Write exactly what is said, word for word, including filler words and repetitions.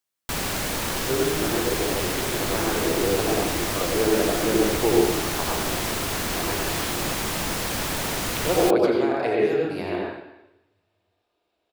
แล้วผมก็คิดว่าไอ้เรื่องนี้